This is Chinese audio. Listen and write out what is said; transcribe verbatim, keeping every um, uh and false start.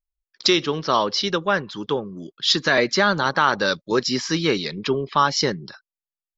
这种早期的腕足动物是在加拿大的伯吉斯页岩中发现的。